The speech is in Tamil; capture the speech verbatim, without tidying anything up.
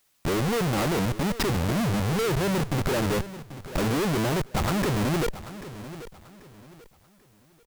ஒவ்வொரு நாளும் டீச்சர் இவ்வளோ ஹோம்ஒர்க் கொடுக்குறாங்க, ஐயோ என்னால தாங்க முடியல.